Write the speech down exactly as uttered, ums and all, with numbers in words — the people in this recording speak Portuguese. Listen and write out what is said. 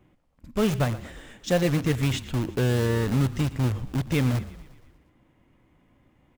Pois bem, já devem ter visto uh, no título o tema